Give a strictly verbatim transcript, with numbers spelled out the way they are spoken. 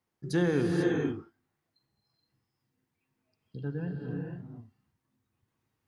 Do. Did I do it?